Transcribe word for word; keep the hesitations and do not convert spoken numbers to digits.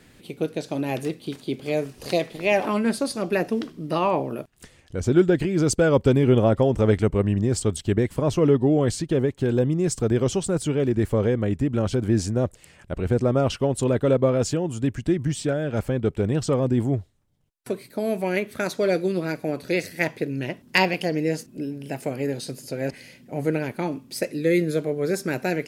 qui écoute ce qu'on a à dire, qui, qui est prêt, très prêt. On a ça sur un plateau d'or, là. La cellule de crise espère obtenir une rencontre avec le premier ministre du Québec, François Legault, ainsi qu'avec la ministre des Ressources naturelles et des Forêts, Maïté Blanchette-Vézina. La préfète Lamarche compte sur la collaboration du député Bussière afin d'obtenir ce rendez-vous. Il faut qu'il convainque François Legault de nous rencontrer rapidement avec la ministre de la Forêt et des Ressources naturelles. On veut une rencontre. Là, il nous a proposé ce matin avec